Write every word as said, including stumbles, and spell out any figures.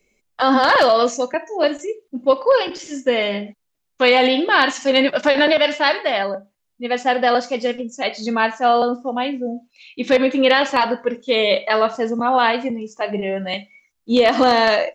Aham, ela lançou quatorze, um pouco antes de. Foi ali em março, foi no, foi no aniversário dela. Aniversário dela, acho que é dia vinte e sete de março, ela lançou mais um. E foi muito engraçado, porque ela fez uma live no Instagram, né? E ela